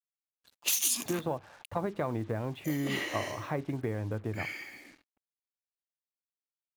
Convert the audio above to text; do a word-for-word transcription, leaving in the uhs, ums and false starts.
就是说他会教你怎样去呃害进别人的电脑。